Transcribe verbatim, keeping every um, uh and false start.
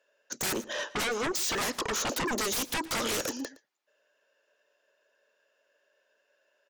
On vend ce lac au fantôme de Vito Corleone.